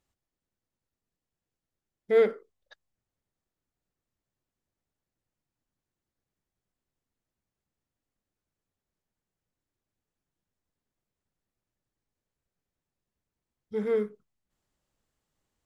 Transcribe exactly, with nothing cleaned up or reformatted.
Mm. Mhm.